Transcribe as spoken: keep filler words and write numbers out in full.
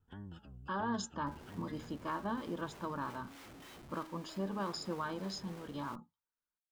Ha estat modificada i restaurada, però conserva el seu aire senyorial.